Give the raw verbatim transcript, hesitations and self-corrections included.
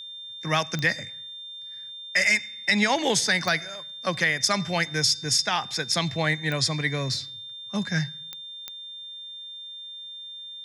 throughout the day. And, and you almost think like, okay, at some point this, this stops. At some point, you know, somebody goes, okay.